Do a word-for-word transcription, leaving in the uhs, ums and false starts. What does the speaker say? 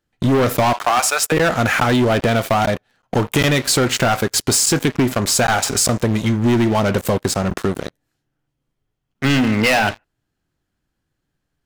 your thought process there on how you identified organic search traffic specifically from SaaS as something that you really wanted to focus on improving. Mm, yeah.